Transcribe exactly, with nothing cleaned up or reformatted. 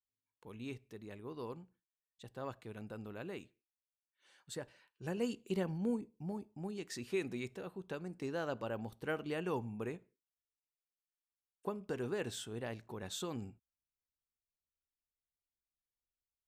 poliéster y algodón, ya estabas quebrantando la ley. O sea, la ley era muy, muy, muy exigente y estaba justamente dada para mostrarle al hombre cuán perverso era el corazón